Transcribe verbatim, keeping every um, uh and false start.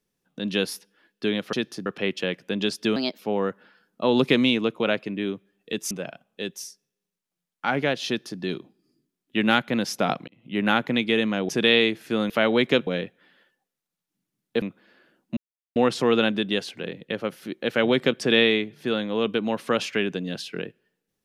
than just doing it for shit to a paycheck, than just doing it for, oh, look at me, look what I can do. It's that. It's, I got shit to do. You're not going to stop me. You're not going to get in my way. Today, feeling, if I wake up way, if more sore than I did yesterday, if I, if I wake up today feeling a little bit more frustrated than yesterday,